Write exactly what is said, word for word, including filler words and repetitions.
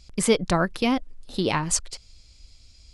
"Is it dark yet?" he asked.